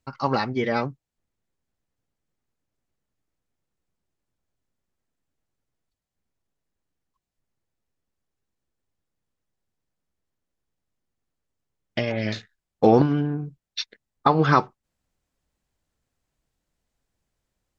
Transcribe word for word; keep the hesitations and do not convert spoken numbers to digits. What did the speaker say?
Ông làm gì đâu? À, ủa, ông học